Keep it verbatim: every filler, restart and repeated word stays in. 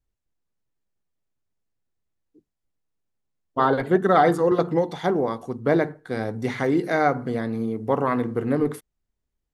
وعلى فكرة عايز أقول لك نقطة حلوة، خد بالك، آه، دي حقيقة يعني بره عن البرنامج.